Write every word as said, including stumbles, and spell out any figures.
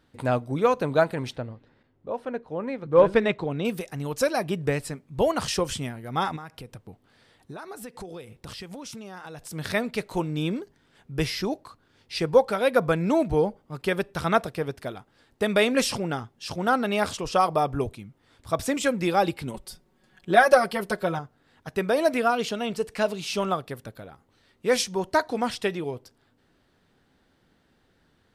התנהגויות הן גם כן משתנות. באופן עקרוני. באופן עקרוני, ואני רוצה להגיד בעצם, בואו נחשוב שנייה רגע, מה, מה הקטע פה? למה זה קורה? תחשבו שנייה על עצמכם כקונים בשוק, שבו כרגע בנו בו רכבת, תחנת רכבת קלה. אתם באים לשכונה, שכונה נניח שלושה ארבעה בלוקים, מחפשים שם דירה לקנות, ליד הרכבת הקלה. אתם באים לדירה הראשונה, נמצאת קו ראשון לרכבת הקלה. יש באותה קומה שתי דירות.